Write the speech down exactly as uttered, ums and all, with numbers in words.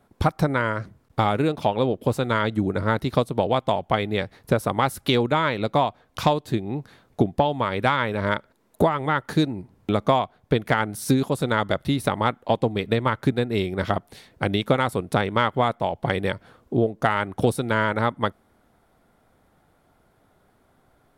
พัฒนาเรื่องของระบบโฆษณาอยู่นะฮะที่เขาจะบอกว่าต่อไปเนี่ยจะสามารถสเกลได้แล้วก็เข้าถึงกลุ่มเป้าหมายได้นะฮะกว้างมากขึ้นแล้วก็เป็นการซื้อโฆษณาแบบที่สามารถออโตเมตได้มากขึ้นนั่นเองนะครับอันนี้ก็น่าสนใจมากว่าต่อไปเนี่ยวงการโฆษณานะครับ